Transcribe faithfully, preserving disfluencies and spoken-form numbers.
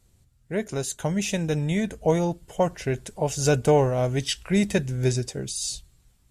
Reckless commissioned a nude oil portrait of Zadora which greeted visitors.